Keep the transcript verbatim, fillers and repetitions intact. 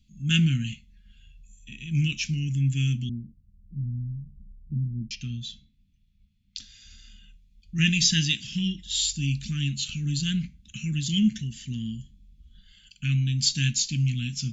memory, much more than verbal language does. Rennie says it halts the client's horizontal flow and instead stimulates a